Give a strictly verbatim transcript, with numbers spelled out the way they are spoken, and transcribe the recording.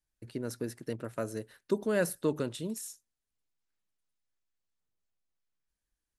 aqui nas coisas que tem pra fazer. Tu conhece o Tocantins?